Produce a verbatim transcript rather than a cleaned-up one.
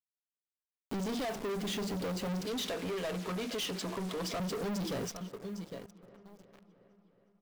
Die sicherheitspolitische Situation ist instabil, da die politische Zukunft Russlands so unsicher ist.